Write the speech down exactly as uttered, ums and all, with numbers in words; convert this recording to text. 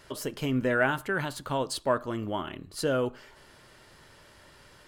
that came thereafter has to call it sparkling wine. So